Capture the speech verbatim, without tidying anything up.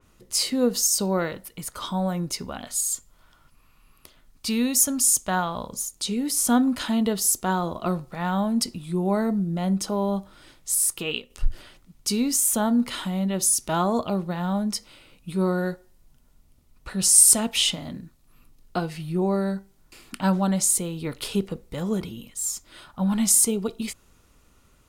The Two of Swords is calling to us. Do some spells, do some kind of spell around your mental scape. Do some kind of spell around your perception of your, I want to say your capabilities. I want to say what you